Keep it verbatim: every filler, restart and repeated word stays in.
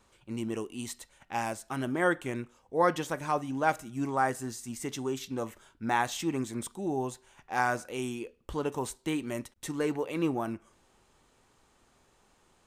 in the Middle East as un-American, or just like how the left utilizes the situation of mass shootings in schools as a political statement to label anyone